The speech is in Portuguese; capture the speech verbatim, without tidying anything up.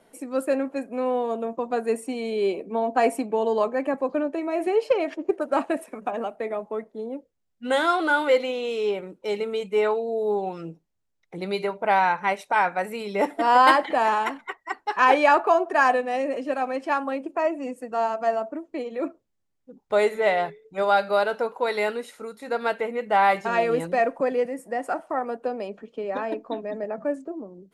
Se você não, não, não for fazer esse, montar esse bolo logo, daqui a pouco não tem mais recheio, porque toda hora você vai lá pegar um pouquinho. Não, não, ele, ele me deu, ele me deu para raspar a vasilha. Ah, tá. Aí ao contrário, né? Geralmente é a mãe que faz isso, dá, vai lá pro filho. Pois é, eu agora tô colhendo os frutos da maternidade, Ah, eu menina. espero colher desse- dessa forma também, porque, ai, comer é a melhor coisa do mundo.